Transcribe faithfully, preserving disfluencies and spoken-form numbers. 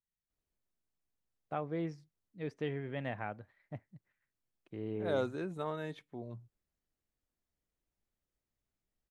Talvez eu esteja vivendo errado. É, Que às vezes não, né? Tipo,